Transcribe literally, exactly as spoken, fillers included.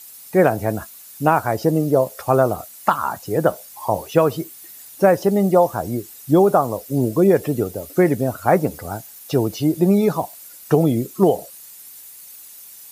这两天呢，南海新民礁传来了大捷的好消息，在新民礁海域游荡了五个月之久的菲律宾海警船九七零一号终于落